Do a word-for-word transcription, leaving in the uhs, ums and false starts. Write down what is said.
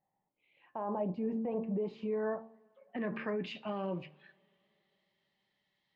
Um, I do think this year an approach of